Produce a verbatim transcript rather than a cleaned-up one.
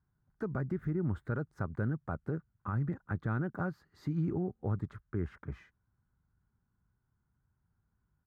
تہٕ بدِ پھِرِ مسترد سپدنہٕ پتہٕ آیہِ مےٚ اچانک از سی ای او عہدٕچ پیشکش۔